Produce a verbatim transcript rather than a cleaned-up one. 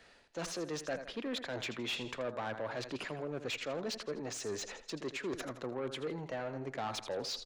Thus it is that Peter's contribution to our Bible has become one of the strongest witnesses to the truth of the words written down in the Gospels,